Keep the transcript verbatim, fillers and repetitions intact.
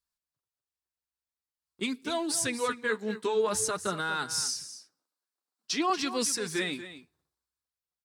Então o Senhor perguntou a Satanás: de onde você vem?